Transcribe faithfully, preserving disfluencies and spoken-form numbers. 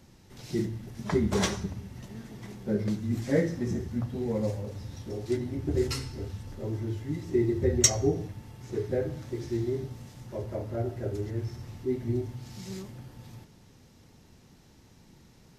qui est identique. Enfin, je vous dis ex, mais c'est plutôt, alors, si on délimite l'équipe là où je suis, c'est les Pen Mirabeau, c'est Pen, Aix-les-Mines, Port-Campagne, Cabrioles, Aiguilles.